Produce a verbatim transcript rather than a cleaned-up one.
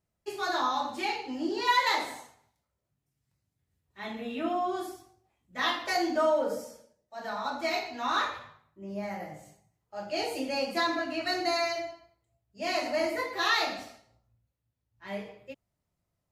for the object near us. And we use that and those for the object not near us. Okay, see the example given there. Yes, where is the kite? I, it,